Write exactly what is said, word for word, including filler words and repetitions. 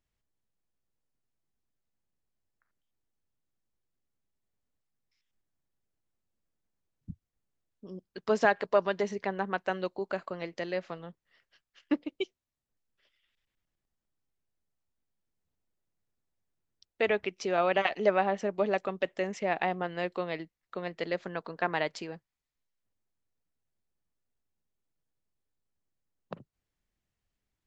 Mm, Pues a que podemos decir que andas matando cucas con el teléfono. Pero que chiva, ahora le vas a hacer vos la competencia a Emanuel con el, con el teléfono con cámara chiva.